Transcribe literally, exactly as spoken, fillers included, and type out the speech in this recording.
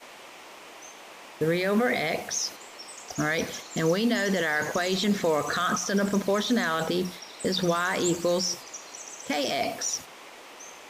three over x. All right, and we know that our equation for a constant of proportionality is y equals kx.